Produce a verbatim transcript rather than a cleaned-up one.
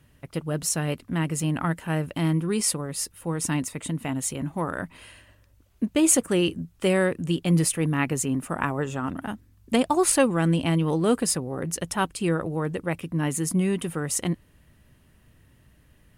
website, magazine, archive, and resource for science fiction, fantasy, and horror. Basically, they're the industry magazine for our genre. They also run the annual Locus Awards, a top-tier award that recognizes new, diverse, and